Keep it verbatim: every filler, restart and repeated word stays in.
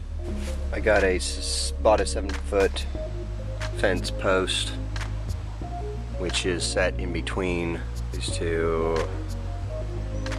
I got a bought a seven foot fence post, which is set in between these two